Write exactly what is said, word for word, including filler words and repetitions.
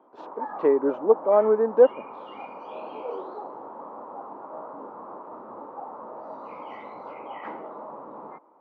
The spectators looked on with indifference.